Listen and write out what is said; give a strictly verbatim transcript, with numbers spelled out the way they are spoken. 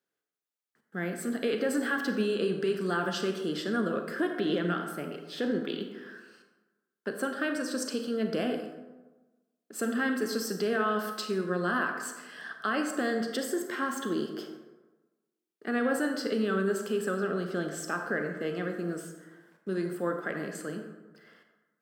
right? Sometimes it doesn't have to be a big lavish vacation, although it could be. I'm not saying it shouldn't be. But sometimes it's just taking a day. Sometimes it's just a day off to relax. I spent just this past week, and I wasn't, you know, in this case, I wasn't really feeling stuck or anything. Everything was moving forward quite nicely.